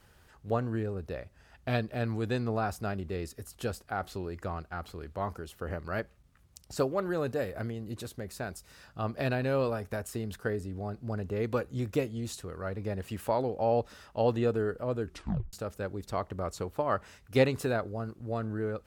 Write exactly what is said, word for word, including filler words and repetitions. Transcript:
One reel a day. And and within the last ninety days, it's just absolutely gone absolutely bonkers for him, right? So one reel a day, I mean, it just makes sense. Um, and I know like that seems crazy, one one a day, but you get used to it, right? Again, if you follow all all the other other stuff that we've talked about so far, getting to that one one reel